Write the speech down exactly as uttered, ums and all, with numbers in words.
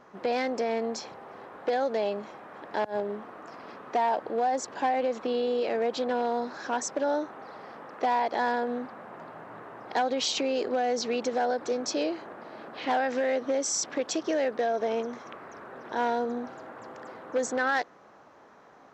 abandoned building um, that was part of the original hospital that um, Elder Street was redeveloped into. However, this particular building um, was not